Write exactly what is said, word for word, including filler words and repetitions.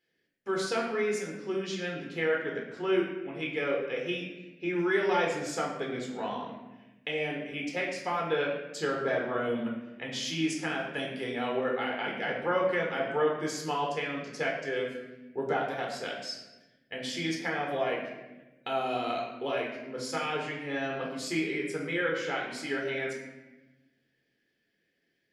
For some reason, clues you into the character that Clute, when he go, he he realizes something is wrong, and he takes Fonda to her bedroom, and she's kind of thinking, "Oh, we're, I, I I broke him. I broke this small town detective. We're about to have sex," and she's kind of like, uh, like massaging him. Like you see, it's a mirror shot. You see her hands